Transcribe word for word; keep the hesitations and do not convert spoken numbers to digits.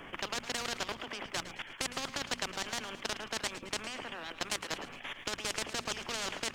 i que el van treure de l'autopista fent voltes de campana en un tros de terreny de més de setanta metres. Tot i aquesta pel·lícula dels fets